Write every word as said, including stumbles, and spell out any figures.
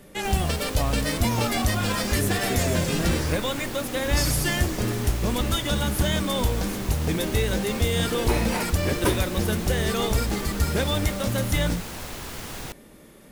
Qué bonito es quererse, como tú y yo lo hacemos, sin mentiras ni miedo, entregarnos enteros. Qué bonito se siente.